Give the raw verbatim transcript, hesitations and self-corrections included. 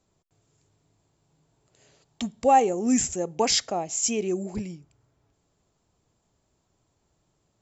тупая лысая башка серия угли